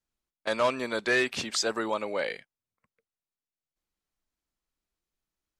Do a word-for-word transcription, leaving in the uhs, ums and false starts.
An onion a day keeps everyone away.